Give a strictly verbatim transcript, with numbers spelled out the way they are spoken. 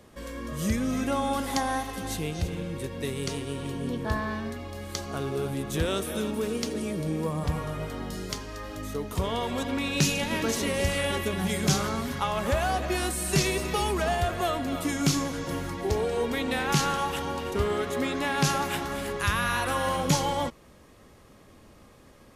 You don't have to change a thing. I love you just the way you are. So come with me and share the view. I'll help you see forever too. Hold me now, touch me now. I don't want